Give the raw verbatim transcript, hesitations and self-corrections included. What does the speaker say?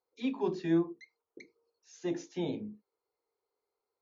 equal to sixteen.